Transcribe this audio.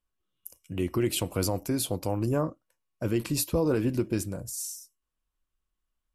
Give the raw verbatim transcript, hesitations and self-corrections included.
Les collections présentées sont en lien avec l'histoire de la ville de Pézenas.